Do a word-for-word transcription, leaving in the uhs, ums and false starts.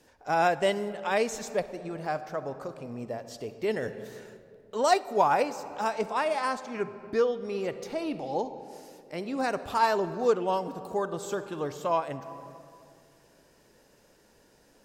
uh, then I suspect that you would have trouble cooking me that steak dinner. Likewise, uh, if I asked you to build me a table and you had a pile of wood along with a cordless circular saw and